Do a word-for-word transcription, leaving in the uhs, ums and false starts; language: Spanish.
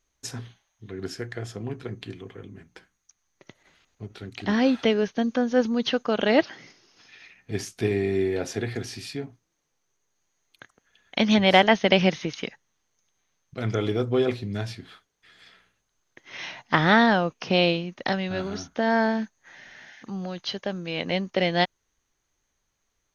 Regresé a casa muy tranquilo realmente, muy tranquilo. Ay, ¿te gusta entonces mucho correr? Este, hacer ejercicio. En general, hacer ejercicio. En realidad voy al gimnasio. Ah, ok. A mí me Ajá. gusta mucho también entrenar.